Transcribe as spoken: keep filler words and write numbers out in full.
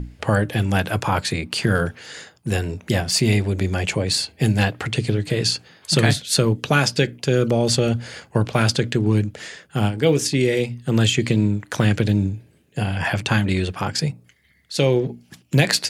part and let epoxy cure, then yeah, C A would be my choice in that particular case. So okay. so plastic to balsa or plastic to wood, uh, go with C A unless you can clamp it and uh, have time to use epoxy. So next,